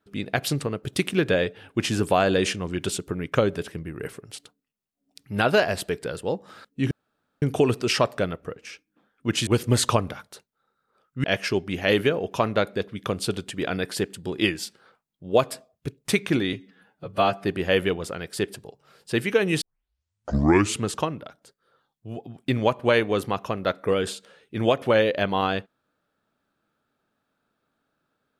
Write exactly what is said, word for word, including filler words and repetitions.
being absent on a particular day, which is a violation of your disciplinary code that can be referenced. Another aspect as well, you can call it the shotgun approach, which is with misconduct. Actual behavior or conduct that we consider to be unacceptable is what particularly about their behavior was unacceptable. So if you go and use gross misconduct, in what way was my conduct gross? In what way am I